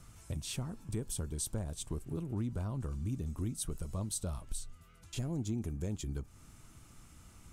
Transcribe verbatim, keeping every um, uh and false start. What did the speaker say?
and sharp dips are dispatched with little rebound or meet and greets with the bump stops, challenging convention to